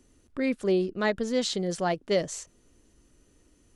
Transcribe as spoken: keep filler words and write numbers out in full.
Briefly, my position is like this.